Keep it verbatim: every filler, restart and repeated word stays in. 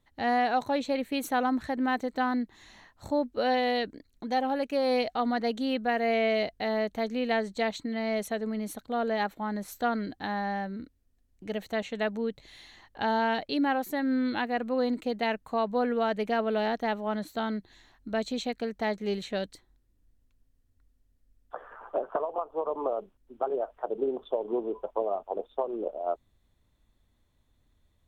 آقای شریفی سلام خدمتتان. خوب، در حالی که آمادگی برای تجلیل از جشن صدمین استقلال افغانستان گرفته شده بود، این مراسم اگر بگوین که در کابل و دیگر ولایات افغانستان به چه شکل تجلیل شد؟ سلام عرض دارم. بله، از صدمین سالروز استقلال افغانستان